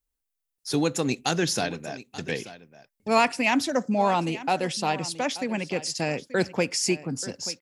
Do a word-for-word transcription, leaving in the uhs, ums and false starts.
So what's on the other side of that debate? Well, actually, I'm sort of more on the other side, especially when it gets to earthquake sequences.